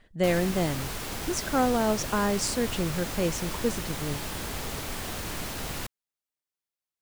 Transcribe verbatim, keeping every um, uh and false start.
there and then, Miss Carlyle's eyes searching her face inquisitively.